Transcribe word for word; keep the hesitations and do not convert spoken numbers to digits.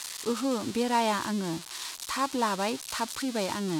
ओहो बेराया आङो, थाब लाबाय थाब फैबाय आङो।